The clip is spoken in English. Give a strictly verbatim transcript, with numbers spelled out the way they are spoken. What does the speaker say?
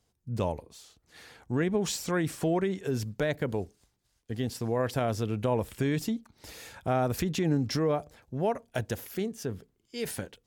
dollars. Rebels three forty is backable against the Waratahs at one dollar thirty. Uh, the Fijian and Drua, what a defensive effort